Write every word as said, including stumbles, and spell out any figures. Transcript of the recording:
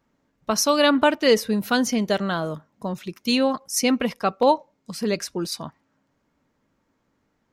Pasó gran parte de su infancia internado, conflictivo, siempre escapó o se le expulsó.